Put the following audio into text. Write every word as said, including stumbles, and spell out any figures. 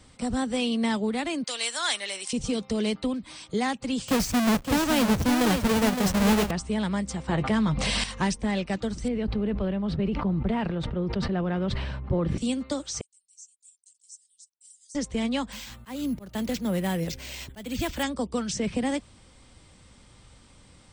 Acaba de inaugurar en Toledo, en el edificio Toletun, la trigésima octava edición de la Feria de Artesanía de Castilla-La Mancha, Farcama. Hasta el catorce de octubre podremos ver y comprar los productos elaborados por ciento setenta y siete. Este año hay importantes novedades. Patricia Franco, consejera de